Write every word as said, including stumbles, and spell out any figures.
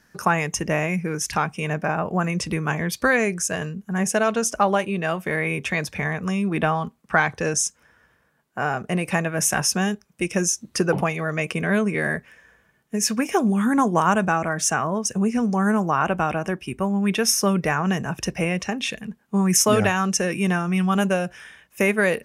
client today who was talking about wanting to do Myers-Briggs. And, and I said, I'll just, I'll let you know very transparently. We don't practice um, any kind of assessment because to the point you were making earlier, is we can learn a lot about ourselves and we can learn a lot about other people when we just slow down enough to pay attention. When we slow yeah. down to, you know, I mean, one of the favorite